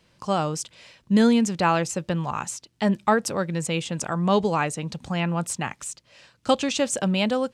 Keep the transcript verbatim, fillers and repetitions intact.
closed, millions of dollars have been lost, and arts organizations are mobilizing to plan what's next. Culture Shift's Amanda